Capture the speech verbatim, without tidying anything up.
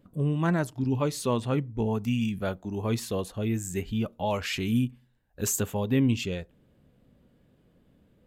عموماً از گروه‌های سازهای بادی و گروه‌های سازهای زهی آرشه‌ای استفاده میشه.